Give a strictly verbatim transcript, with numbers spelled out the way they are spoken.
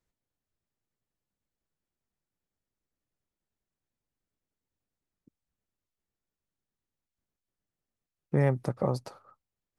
فهمتك قصدك.